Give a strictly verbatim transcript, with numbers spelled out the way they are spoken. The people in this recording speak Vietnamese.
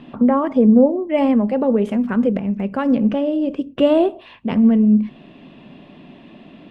Đó thì muốn ra một cái bao bì sản phẩm thì bạn phải có những cái thiết kế đặng mình